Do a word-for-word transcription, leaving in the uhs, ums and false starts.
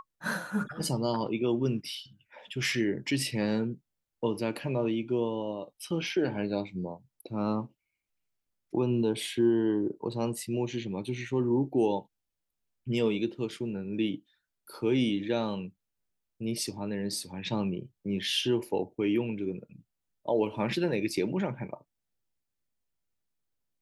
我想到一个问题，就是之前我在看到的一个测试，还是叫什么？它问的是，我想题目是什么？就是说，如果你有一个特殊能力，可以让你喜欢的人喜欢上你，你是否会用这个能力？哦，我好像是在哪个节目上看到的。